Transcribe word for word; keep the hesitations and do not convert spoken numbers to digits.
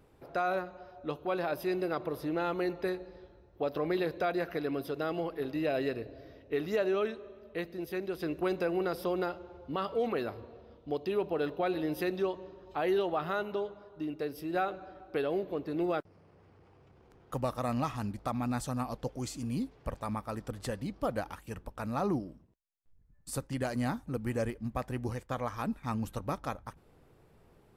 los cuales ascienden a aproximadamente cuatro mil hectáreas que le mencionamos el día de ayer. El día de hoy, este incendio se encuentra en una zona más húmeda, motivo por el cual el incendio ha ido bajando de intensidad, pero aún continúa. Kebakaran lahan di Taman Nasional Otokuis ini pertama kali terjadi pada akhir pekan lalu. Setidaknya lebih dari empat ribu hektar lahan hangus terbakar